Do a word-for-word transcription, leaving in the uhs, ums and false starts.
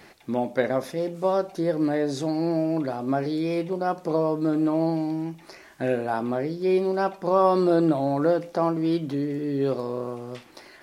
Mon père a fait bâtir maison, la mariée nous la promenons. La mariée nous la promenons, le temps lui dure.